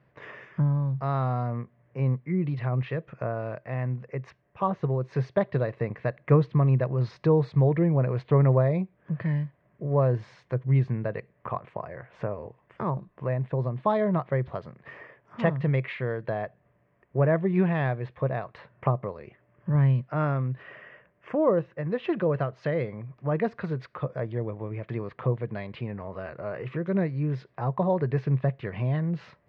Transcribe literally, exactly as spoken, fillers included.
oh. um, in Udi Township, uh, and it's possible, it's suspected, I think, that ghost money that was still smoldering when it was thrown away okay. was the reason that it caught fire. So, oh. landfill's on fire, not very pleasant. Huh. Check to make sure that whatever you have is put out properly. Right. Um, fourth, and this should go without saying, well, I guess because it's co- a year where we have to deal with COVID nineteen and all that, uh, if you're going to use alcohol to disinfect your hands,